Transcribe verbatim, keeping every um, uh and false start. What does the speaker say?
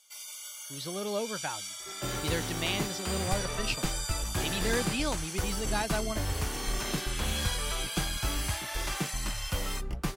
who's a little overvalued. Maybe their demand is a little artificial. Maybe they're a deal. Maybe these are the guys I want to